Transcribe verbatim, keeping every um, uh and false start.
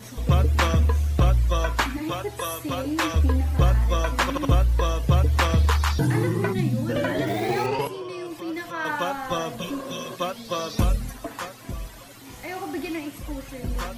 Ayoko bigyan ng exposure niya.